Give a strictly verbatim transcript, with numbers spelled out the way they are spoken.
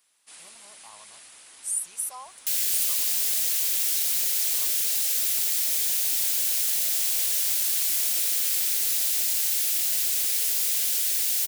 in her element, sea salt,